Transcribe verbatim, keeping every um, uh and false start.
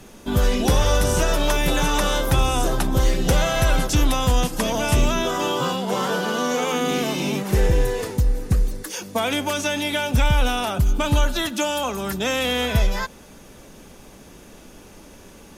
Palipoza